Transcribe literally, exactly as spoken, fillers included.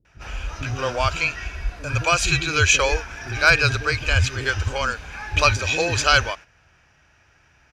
People are walking, and the buses do their show. The guy does a breakdance over here at the corner, plugs the whole sidewalk.